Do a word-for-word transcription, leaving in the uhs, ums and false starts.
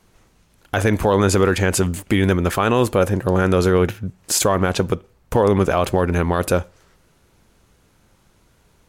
I think Portland has a better chance of beating them in the finals, but I think Orlando's a really strong matchup with Portland without Morton and Marta.